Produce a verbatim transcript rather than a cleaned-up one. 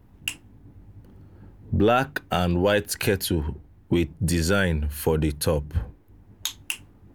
Black and white kettle with design for the top.